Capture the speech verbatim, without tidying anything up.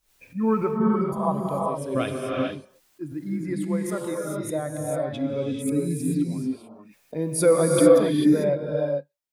You're the product of, they say. Right, right. Is the easiest way. It's not the exact analogy, but it's the easiest one. And so I do think that, that